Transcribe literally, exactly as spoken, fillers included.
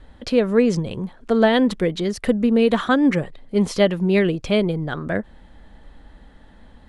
of reasoning, the land bridges could be made a hundred instead of merely ten in number.